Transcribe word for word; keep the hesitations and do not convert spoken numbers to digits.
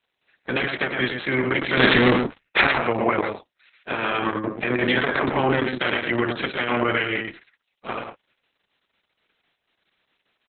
The next step is to make sure that you have a will. Um, and then the other components that if you were to sit down with a uh,